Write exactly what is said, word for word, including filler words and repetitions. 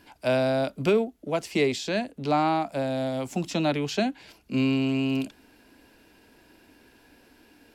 e, był łatwiejszy dla e, funkcjonariuszy. Mm,